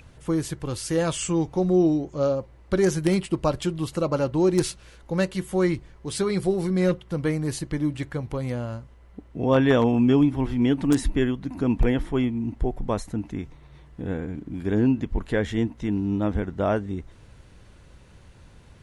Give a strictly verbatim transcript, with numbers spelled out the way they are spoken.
foi esse processo? Como uh, presidente do Partido dos Trabalhadores, como é que foi o seu envolvimento também nesse período de campanha? Olha, o meu envolvimento nesse período de campanha foi um pouco bastante uh, grande, porque a gente, na verdade,